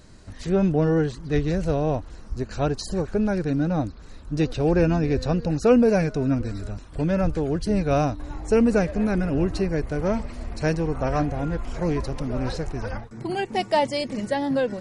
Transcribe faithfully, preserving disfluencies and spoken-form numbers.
지금 모를 내기 해서 이제 가을에 추수가 끝나게 되면은 이제 겨울에는 이게 전통 썰매장이 또 운영됩니다. 봄에는 또 올챙이가 썰매장이 끝나면 올챙이가 있다가 자연적으로 나간 다음에 바로 이 전통 운영이 시작되잖아요. 풍물패까지 등장한 걸 보면